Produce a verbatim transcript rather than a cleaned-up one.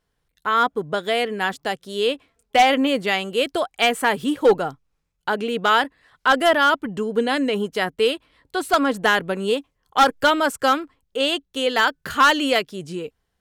आप बगैर नाश्ता किए तैरने जाएंगे तो ऐसा ही होगा। अगली बार अगर आप डूबना नहीं चाहते तो समझदार बनिए और कम से कम एक केला खा लिया कीजिए।